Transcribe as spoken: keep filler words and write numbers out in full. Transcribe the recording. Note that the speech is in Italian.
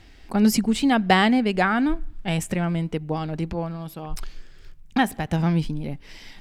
Quando si cucina bene, vegano, è estremamente buono. Tipo, non lo so. Aspetta, fammi finire.